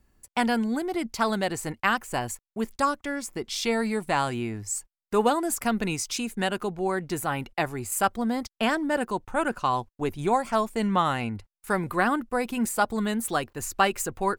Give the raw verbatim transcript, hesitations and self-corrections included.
and unlimited telemedicine access with doctors that share your values. The Wellness Company's Chief Medical Board designed every supplement and medical protocol with your health in mind. From groundbreaking supplements like the Spike Support